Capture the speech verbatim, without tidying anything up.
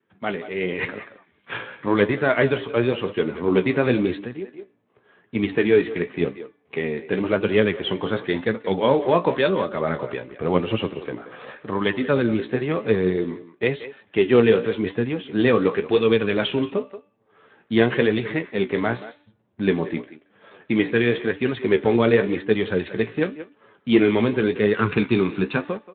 Vale, eh, ruletita, hay dos, hay dos opciones, ruletita del misterio y misterio de discreción, que tenemos la teoría de que son cosas que Iker o, o ha copiado o acabará copiando, pero bueno, eso es otro tema. Ruletita del misterio eh, es que yo leo tres misterios, leo lo que puedo ver del asunto y Ángel elige el que más le motive. Y misterio de discreción es que me pongo a leer misterios a discreción y en el momento en el que Ángel tiene un flechazo,